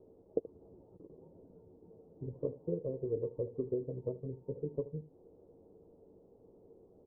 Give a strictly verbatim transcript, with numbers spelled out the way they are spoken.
The software I developed has to build and run on a special token.